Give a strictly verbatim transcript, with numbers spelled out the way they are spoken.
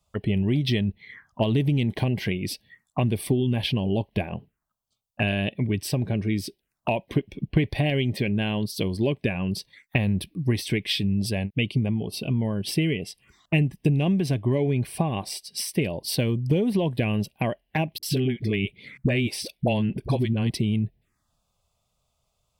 European region are living in countries under full national lockdown, uh, with some countries are pre- preparing to announce those lockdowns and restrictions and making them more, more serious. And the numbers are growing fast still. So those lockdowns are absolutely based on the COVID nineteen